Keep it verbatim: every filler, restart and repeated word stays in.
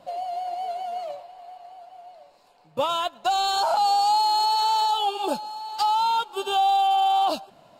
But the home of the